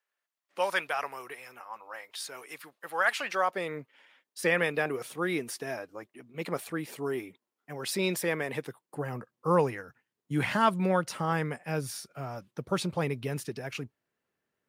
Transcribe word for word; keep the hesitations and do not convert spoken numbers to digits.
both in battle mode and on ranked. So if if we're actually dropping Sandman down to a three instead, like make him a three three, and we're seeing Sandman hit the ground earlier, you have more time as uh, the person playing against it to actually